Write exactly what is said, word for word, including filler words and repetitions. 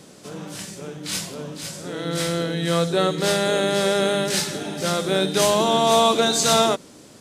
یادمه شب داغ سر